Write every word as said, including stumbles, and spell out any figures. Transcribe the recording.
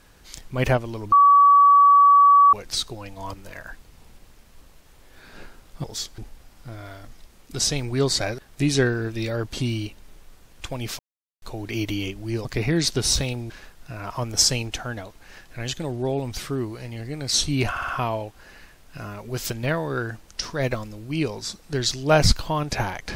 Might have a little bit of what's going on there. Uh, the same wheel set. These are the R P twenty-five code eighty-eight wheel. Okay, here's the same uh, on the same turnout. And I'm just going to roll them through, and you're going to see how uh, with the narrower tread on the wheels, there's less contact